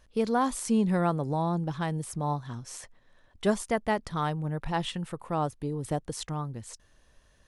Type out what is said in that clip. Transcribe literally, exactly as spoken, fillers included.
He had last seen her on the lawn behind the small house, just at that time when her passion for Crosby was at the strongest.